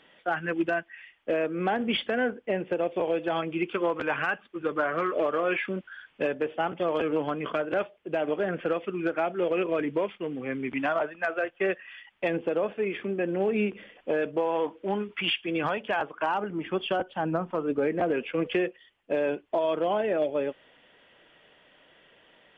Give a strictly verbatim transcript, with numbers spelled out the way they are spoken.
صحنه بودن. من بیشتر از انصراف آقای جهانگیری که قابل حدس بود و به هر حال آرایشون به سمت آقای روحانی خواهد رفت، در واقع انصراف روز قبل آقای قالیباف رو مهم می‌بینم، از این نظر که انصراف ایشون به نوعی با اون پیشبینی هایی که از قبل میشد شاید چندان سازگاری نداره، چون که آرای آقای